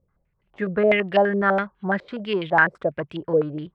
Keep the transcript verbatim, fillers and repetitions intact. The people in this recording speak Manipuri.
ꯖꯨꯕꯦꯔ ꯒꯜꯅ ꯃꯁꯤꯒꯤ ꯔꯥꯁꯇ꯭ꯔꯄꯇꯤ ꯑꯣꯏꯔꯤ꯫